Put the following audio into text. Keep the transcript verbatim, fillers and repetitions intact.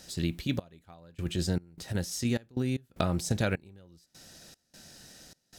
University, Peabody College, which is in Tennessee, I believe, um, sent out an email